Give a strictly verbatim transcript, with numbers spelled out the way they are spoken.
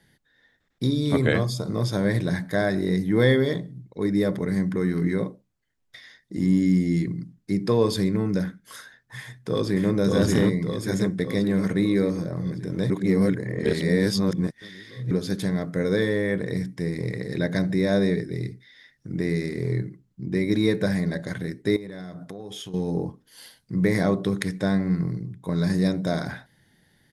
Y no, Ok. sa- no sabes las calles, llueve, hoy día por ejemplo llovió y, y todo se inunda, todo se inunda, se Todo se inunda, hacen, todo se se hacen inunda, todo se pequeños inunda, todo se ríos, inunda, ¿me todo se entendés? inunda. Que lleva el- Eso eh, es. eso los echan a perder, este, la cantidad de, de, de- de grietas en la carretera, pozos, ves autos que están con las llantas